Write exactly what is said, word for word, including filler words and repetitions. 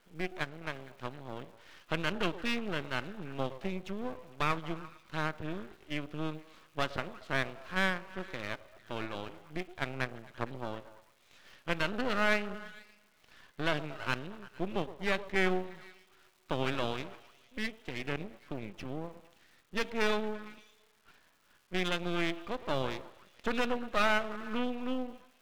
biết ăn năn thống hối. Hình ảnh đầu tiên là hình ảnh một Thiên Chúa bao dung, tha thứ, yêu thương và sẵn sàng tha cho kẻ tội lỗi, biết ăn năn thống hối. Hình ảnh thứ hai là hình ảnh của một Gia-kêu tội lỗi, biết chạy đến cùng Chúa. Gia-kêu vì là người có tội, cho nên ông ta luôn luôn